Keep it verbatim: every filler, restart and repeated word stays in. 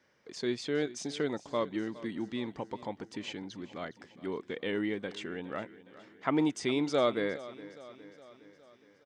So if you're, since you're in a club, you'll be, you'll be in proper competitions with like your the area that you're in, right? How many teams are there?